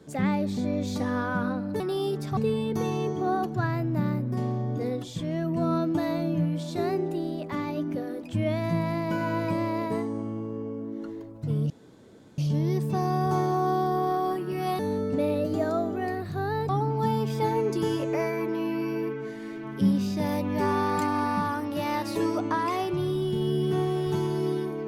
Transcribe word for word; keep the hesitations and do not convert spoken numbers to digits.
在世上，你从地逼迫患难，能使我们与神的爱隔绝。你是否愿没有任何同为神的儿女，一生让耶稣爱你？